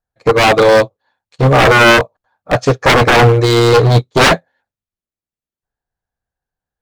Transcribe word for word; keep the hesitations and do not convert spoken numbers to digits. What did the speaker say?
che vado, che vado a cercare grandi nicchie.